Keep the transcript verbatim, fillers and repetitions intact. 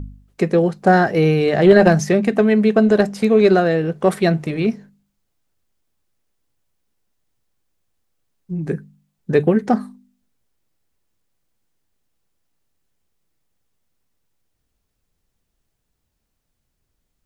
¿Qué te gusta? Eh, hay una canción que también vi cuando eras chico, que es la del Coffee and T V, de, de culto.